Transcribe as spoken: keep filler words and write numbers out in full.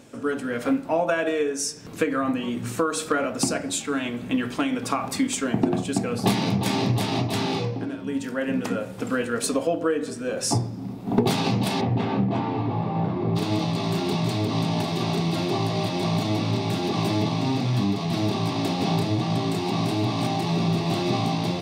A bridge riff, and all that is, figure on the first fret of the second string, and you're playing the top two strings, and it just goes, and then it leads you right into the, the bridge riff. So the whole bridge is this.